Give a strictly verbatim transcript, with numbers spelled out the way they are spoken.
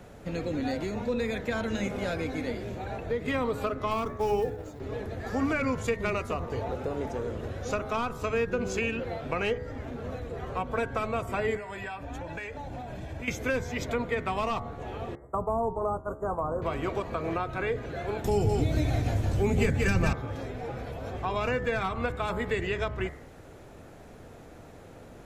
को मिलेगी, उनको लेकर क्या रणनीति आगे की रही? देखिए, हम सरकार को खुले रूप से कहना चाहते हैं, सरकार संवेदनशील बने, अपने तानाशाही रवैया छोड़े, इस तरह सिस्टम के द्वारा दबाव बना करके हमारे भाइयों को तंग ना करे, उनको उनकी हत्या ना करे। हमारे हमने काफी देर का